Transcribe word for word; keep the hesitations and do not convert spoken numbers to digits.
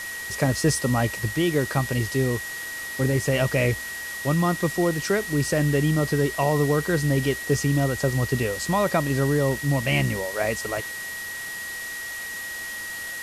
this kind of system like the bigger companies do, where they say, okay, one month before the trip, we send an email to the, all the workers, and they get this email that tells them what to do. Smaller companies are real more manual, right? So like